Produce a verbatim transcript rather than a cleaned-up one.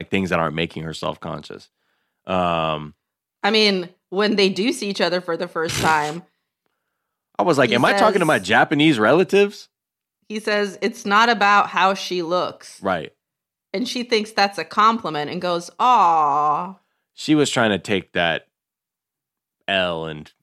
things that aren't making her self-conscious. Um, I mean, when they do see each other for the first time, I was like, am says, I talking to my Japanese relatives? He says, it's not about how she looks. Right. And she thinks that's a compliment and goes, aw. She was trying to take that L and